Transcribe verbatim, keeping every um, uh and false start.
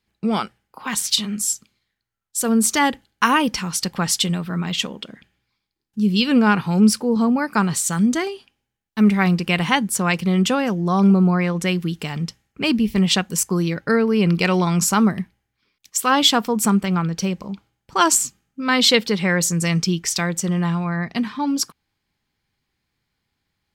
want questions. So instead, I tossed a question over my shoulder. You've even got homeschool homework on a Sunday? I'm trying to get ahead so I can enjoy a long Memorial Day weekend, maybe finish up the school year early and get a long summer. Sly shuffled something on the table. Plus, my shift at Harrison's Antique starts in an hour, and homeschool